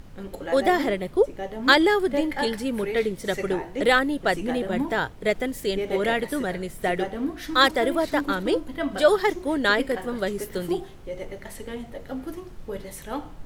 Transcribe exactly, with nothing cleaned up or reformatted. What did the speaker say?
ఉదాహరణకు అల్లావుద్దీన్ ఖిల్జీ ముట్టడించినప్పుడు రాణి పద్మిని భర్త రతన్ సేన్ పోరాడుతూ మరణిస్తాడు. ఆ తరువాత ఆమె జౌహర్కు నాయకత్వం వహిస్తుంది.